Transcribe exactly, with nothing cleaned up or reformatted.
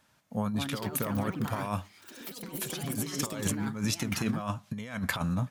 Und ich glaube, wir haben heute ein paar Sichtweisen, wie man sich dem Thema nähern kann. Ne?